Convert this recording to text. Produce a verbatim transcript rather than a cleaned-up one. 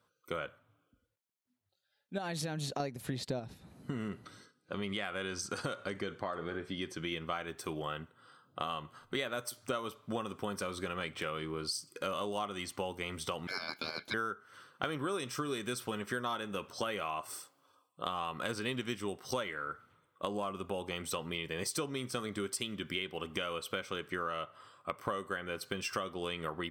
Go ahead. No, I just, I'm just, I like the free stuff. Hmm. I mean, yeah, that is a good part of it if you get to be invited to one. Um, but yeah, that's that was one of the points I was going to make, Joey, was a, a lot of these bowl games don't you're, I mean, really and truly at this point, if you're not in the playoff um, as an individual player, a lot of the bowl games don't mean anything. They still mean something to a team to be able to go, especially if you're a, a program that's been struggling or